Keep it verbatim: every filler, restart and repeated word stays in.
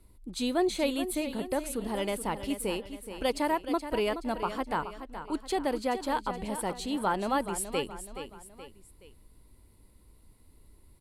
जीवनशैलीचे घटक सुधारण्यासाठीचे प्रचारात्मक प्रयत्न पाहता उच्च दर्जाच्या अभ्यासाची वानवा दिसते.